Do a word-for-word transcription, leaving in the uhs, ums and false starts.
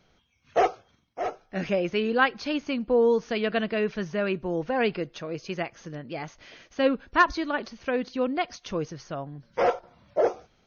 Okay, so you like chasing balls, so you're going to go for Zoe Ball. Very good choice. She's excellent, yes. So perhaps you'd like to throw to your next choice of song.